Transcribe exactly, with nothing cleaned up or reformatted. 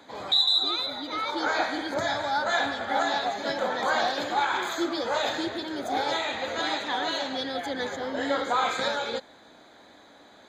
You just keep, you just go up and then come out straight on his head. Keep it, keep hitting his head three times, and then it's gonna show you.